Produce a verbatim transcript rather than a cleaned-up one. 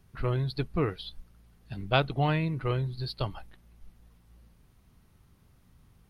joins the purse, and bad wine joins the stomach.